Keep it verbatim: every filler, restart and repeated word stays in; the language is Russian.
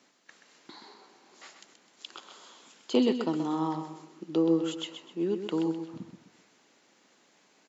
телеканал дождь ютуб